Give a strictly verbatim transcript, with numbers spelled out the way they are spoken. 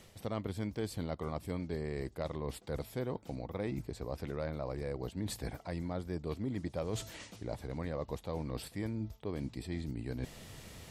Estarán presentes en la coronación de Carlos tercero como rey, que se va a celebrar en la abadía de Westminster. Hay más de dos mil invitados y la ceremonia va a costar unos ciento veintiséis millones.